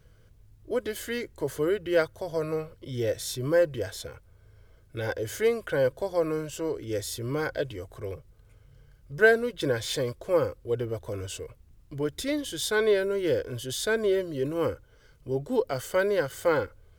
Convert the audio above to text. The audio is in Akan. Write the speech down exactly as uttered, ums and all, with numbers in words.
Wode firi Koforidua kɔ hɔ no yɛ sima aduasa, na efiri Nkran kɔ hɔ no nso yɛ sima aduokron. Brɛ no gyina hyɛn ko a wɔde bɛkɔ no so. Boti nsusaneɛ no yɛ nsusaneɛ mmienu a wogu afa ne afa a